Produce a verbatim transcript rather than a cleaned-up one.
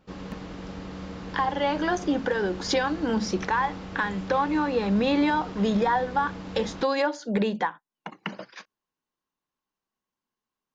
Arreglos y producción musical: Antonio y Emilio Villalba, Estudios Grita.